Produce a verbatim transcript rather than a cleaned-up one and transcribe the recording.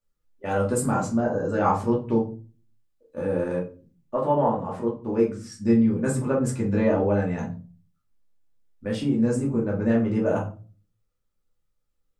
يعني لو تسمع اسماء زي عفروتو. اه. آه طبعا عفروتو، ويجز، دينيو، الناس دي كلها من اسكندريه اولا يعني. ماشي، الناس دي كنا بنعمل ايه بقى؟